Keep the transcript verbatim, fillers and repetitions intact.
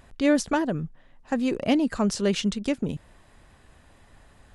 Dearest madam, have you any consolation to give me?